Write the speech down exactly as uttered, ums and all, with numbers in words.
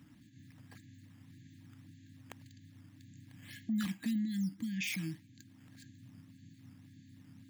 Наркоман Паша.